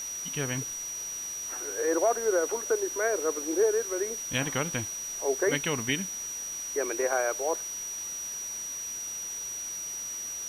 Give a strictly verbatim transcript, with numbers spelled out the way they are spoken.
I kan vinde. Et rådyr, der er fuldstændig smaget, repræsenterer det et værdi? Ja, det gør det da. Okay. Hvad gjorde du ved det? Jamen, det har jeg bort.